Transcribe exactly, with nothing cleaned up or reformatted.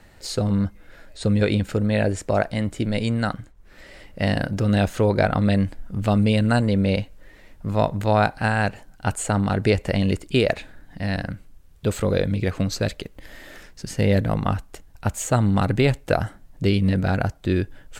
som, som jag informerades bara en timme innan. Eh, då när jag frågar, amen, vad menar ni med, vad, vad är att samarbeta enligt er? Eh, då frågar jag Migrationsverket. Så säger de att att samarbeta, det innebär att du